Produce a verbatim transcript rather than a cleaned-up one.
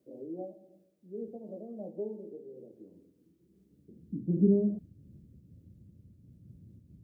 Todavía, y hoy estamos acá en una doble celebración. ¿Y por qué no?